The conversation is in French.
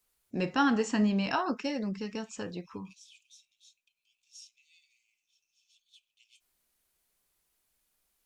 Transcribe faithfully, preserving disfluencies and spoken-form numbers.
Mais pas un dessin animé. Ah, ok, donc il regarde ça du coup.